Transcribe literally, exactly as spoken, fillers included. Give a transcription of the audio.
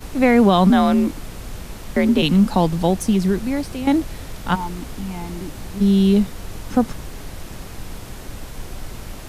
very well known here in Dayton called Voltzi's Root Beer Stand. Um, and the proprietor